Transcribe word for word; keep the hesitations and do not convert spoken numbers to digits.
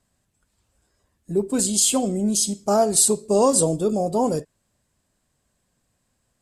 L'opposition municipale s'oppose en demandant la